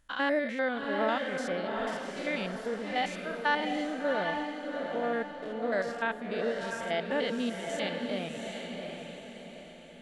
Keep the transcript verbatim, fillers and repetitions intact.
Our democracy hearing for the best guy in the world, or the worst after you said, but it means the same thing.